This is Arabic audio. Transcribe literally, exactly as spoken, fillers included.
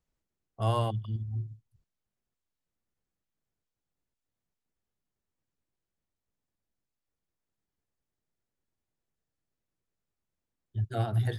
اه. اه، ده حلو.